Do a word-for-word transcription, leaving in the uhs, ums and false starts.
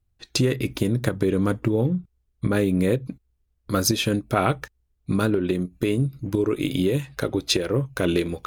tye i kin kabedo madwong ma i nget Musician Park ma lulim piny buru iye ka gucito ka limo